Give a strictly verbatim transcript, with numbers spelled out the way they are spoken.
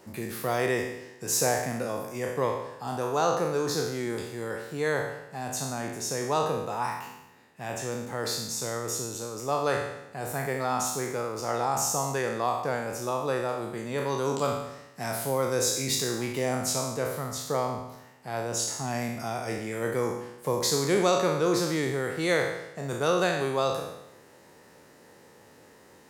Good Friday, the second of April, and I welcome those of you who are here uh, tonight to say welcome back uh, to in-person services. It was lovely uh, thinking last week that it was our last Sunday in lockdown. It's lovely that we've been able to open uh, for this Easter weekend, some difference from uh, this time uh, a year ago, folks. So we do welcome those of you who are here in the building. We welcome